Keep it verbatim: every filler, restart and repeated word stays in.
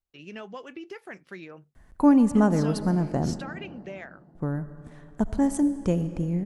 You know, what would be different for you? Gorney's And mother was so, one of them. starting there, For a pleasant day, dear.